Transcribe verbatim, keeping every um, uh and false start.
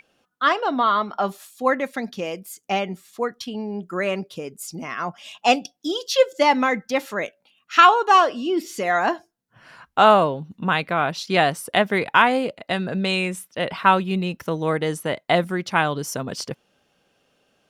I'm a mom of four different kids and fourteen grandkids now, and each of them are different. How about you, Sarah? Oh my gosh, yes. Every I am amazed at how unique the Lord is that every child is so much different.